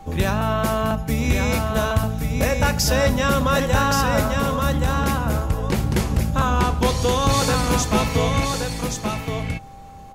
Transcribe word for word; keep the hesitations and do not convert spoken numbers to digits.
Κριά πίκνα με τα ξένια μαλλιά, από τότε προσπαθώ, δεν προσπαθώ